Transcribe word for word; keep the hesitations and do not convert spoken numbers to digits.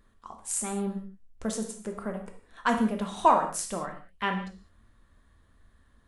All the same, persisted the critic, I think it a horrid story, and